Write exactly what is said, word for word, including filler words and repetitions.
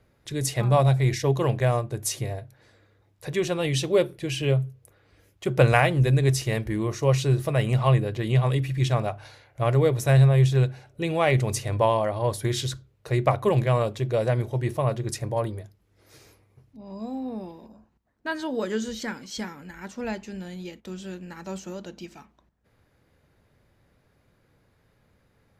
这个钱包它可以收各种各样的钱，它就相当于是 Web， 就是就本来你的那个钱，比如说是放在银行里的，这银行的 A P P 上的，然后这 Web 三相当于是另外一种钱包，然后随时可以把各种各样的这个加密货币放到这个钱包里面。哦，但是我就是想想拿出来就能也都是拿到所有的地方。